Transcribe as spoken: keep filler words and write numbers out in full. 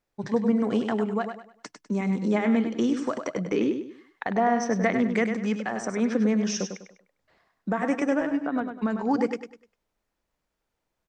مطلوب منه ايه او الوقت، يعني يعمل ايه في وقت قد ايه. ده صدقني بجد بيبقى سبعين في المية من الشغل. بعد كده بقى بيبقى مج- مجهودك.